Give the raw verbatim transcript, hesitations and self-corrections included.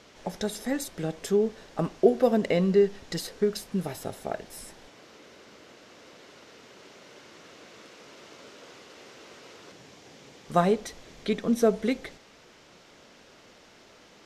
auf das Felsplateau am oberen Ende des höchsten Wasserfalls. Weit geht unser Blick